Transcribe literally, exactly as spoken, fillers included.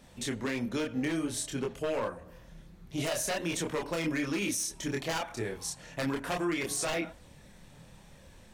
to bring good news to the poor. He has sent me to proclaim release to the captives and recovery of sight